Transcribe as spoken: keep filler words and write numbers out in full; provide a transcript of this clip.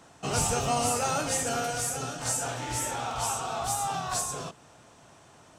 استقال من